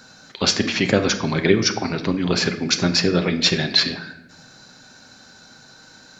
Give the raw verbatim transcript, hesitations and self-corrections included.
Les tipificades com a greus quan es doni la circumstància de reincidència.